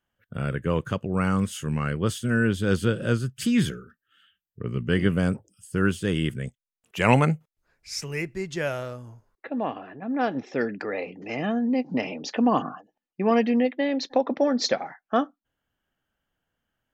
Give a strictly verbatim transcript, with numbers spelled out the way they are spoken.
uh, to go a couple rounds for my listeners as a as a teaser for the big event Thursday evening. Gentlemen? Sleepy Joe. Come on, I'm not in third grade, man. Nicknames, come on. You want to do nicknames? Polka Porn Star, huh?